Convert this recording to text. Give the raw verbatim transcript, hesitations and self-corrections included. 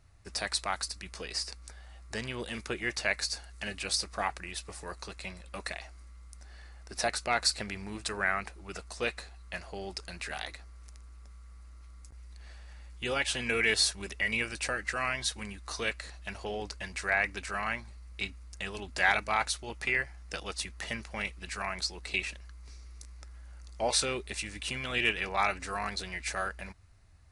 the text box to be placed. Then you will input your text and adjust the properties before clicking OK. The text box can be moved around with a click and hold and drag. You'll actually notice with any of the chart drawings, when you click and hold and drag the drawing, a, a little data box will appear that lets you pinpoint the drawing's location. Also, if you've accumulated a lot of drawings on your chart and